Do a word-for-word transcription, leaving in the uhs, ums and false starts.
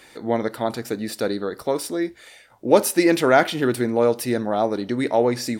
one of the contexts that you study very closely. What's the interaction here between loyalty and morality? Do we always see